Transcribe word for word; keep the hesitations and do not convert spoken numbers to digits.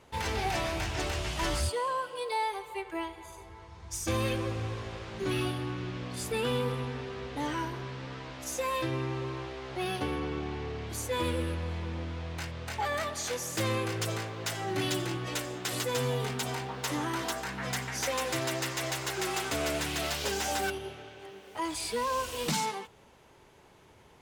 Sung in every breath, sing me, sleep now, sing me, sleep, and she sing me, sleep now, sing me, sleep. I sung in every